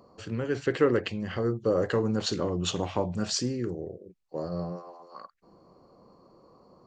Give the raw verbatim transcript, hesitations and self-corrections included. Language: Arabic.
في دماغي الفكرة لكني حابب أكوّن نفسي الأول بصراحة بنفسي و و